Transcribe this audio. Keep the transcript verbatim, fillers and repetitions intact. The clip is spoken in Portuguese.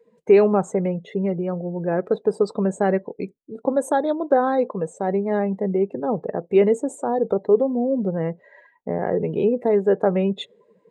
ter uma sementinha ali em algum lugar para as pessoas começarem a co e e começarem a mudar e começarem a entender que não, terapia é necessário para todo mundo, né. Eh, ninguém está exatamente